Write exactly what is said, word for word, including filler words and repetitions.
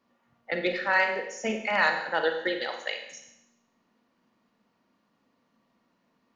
and behind Saint Anne another free male saint.